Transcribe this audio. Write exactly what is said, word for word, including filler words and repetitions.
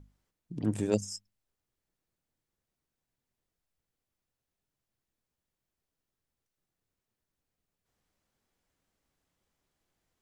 Wie was?